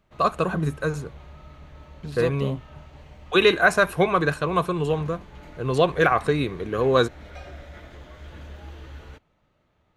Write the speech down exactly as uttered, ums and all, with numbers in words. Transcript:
انت اكتر واحد بتتاذى. بالظبط اه. فاهمني؟ وللاسف هم بيدخلونا في النظام ده، النظام العقيم اللي هو